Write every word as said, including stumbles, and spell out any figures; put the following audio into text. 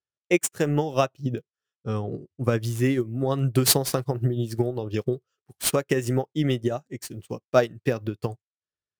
extrêmement rapide. Euh, on, on va viser moins de deux cent cinquante millisecondes environ pour que ce soit quasiment immédiat et que ce ne soit pas une perte de temps.